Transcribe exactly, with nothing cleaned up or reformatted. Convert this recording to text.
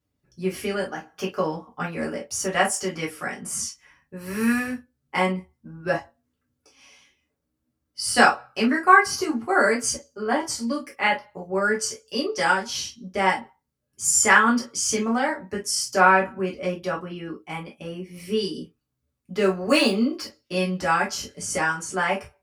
You feel it like tickle on your lips. So that's the difference. V and v. So, in regards to words, let's look at words in Dutch that sound similar but start with a W and a V. The wind in Dutch sounds like